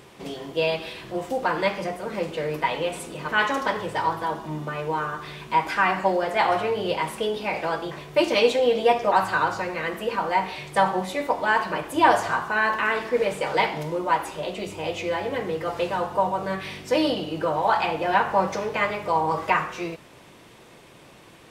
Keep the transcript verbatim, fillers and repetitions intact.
年嘅護膚品咧，其實真係最抵嘅時候。化妝品其實我就唔係話誒太好嘅啫，我中意誒 skincare 多啲，非常之中意呢一個。我搽咗上眼之後咧就好舒服啦，同埋之後搽翻 eye cream 嘅時候咧唔會話扯住扯住啦，因為美國比較乾啦，所以如果誒有一個中間一個隔住。